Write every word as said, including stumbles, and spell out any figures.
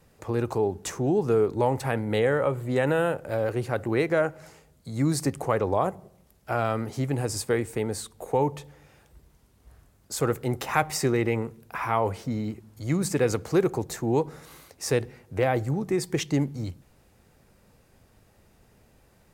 political tool. The longtime mayor of Vienna, uh, Richard Lueger, used it quite a lot. Um, he even has this very famous quote sort of encapsulating how he used it as a political tool. He said, "Wer Judes bestimmt I."